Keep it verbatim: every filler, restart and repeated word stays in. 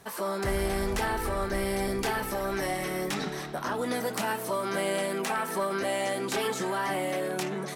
For men, die for men, die for men. No, I would never cry for men, cry for men, change who I am.